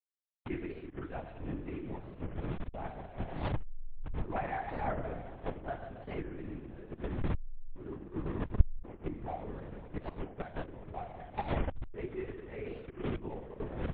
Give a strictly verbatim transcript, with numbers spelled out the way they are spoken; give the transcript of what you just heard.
Give a reduction in data. Right after Harvard, that's the state of it. They did it.